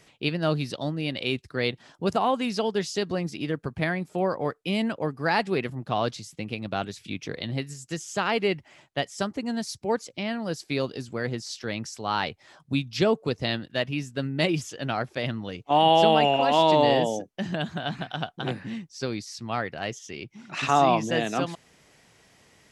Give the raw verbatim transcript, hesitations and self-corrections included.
even though he's only in eighth grade. With all these older siblings either preparing for or in or graduated from college, he's thinking about his future and has decided that something in the sports analyst field is where his strengths lie. We joke with him that he's the Mace in our family. Oh, so my question oh. is, so he's smart, I see. Oh, so man. So